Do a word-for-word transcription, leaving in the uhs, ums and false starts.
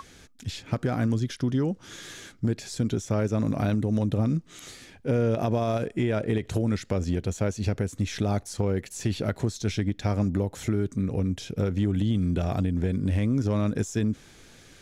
Ich habe ja ein Musikstudio mit Synthesizern und allem drum und dran, äh, aber eher elektronisch basiert. Das heißt, ich habe jetzt nicht Schlagzeug, zig akustische Gitarren, Blockflöten und äh, Violinen da an den Wänden hängen, sondern es sind